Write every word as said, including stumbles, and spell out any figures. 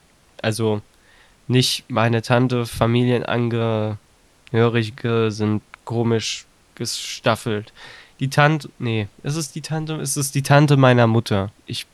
Also, nicht meine Tante, Familienangehörige sind komisch gestaffelt. Die Tante, nee, ist es die Tante? Ist es die Tante meiner Mutter? Ich